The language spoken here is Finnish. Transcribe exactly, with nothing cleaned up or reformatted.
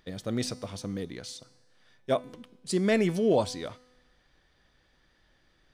eihän sitä missä tahansa mediassa. Ja siinä meni vuosia.